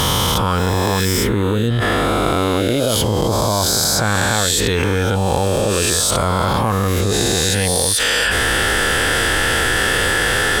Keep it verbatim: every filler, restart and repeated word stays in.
With all